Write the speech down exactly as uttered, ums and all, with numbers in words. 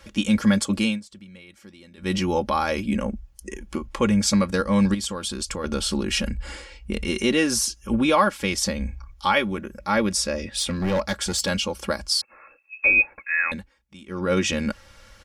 the incremental gains to be made for the individual by, you know, putting some of their own resources toward the solution. It is, we are facing, I would, I would say, some real existential threats. And the erosion